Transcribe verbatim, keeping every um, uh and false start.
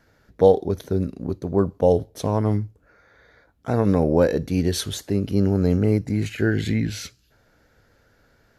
bolt with the with the word bolts on them. I don't know what Adidas was thinking when they made these jerseys.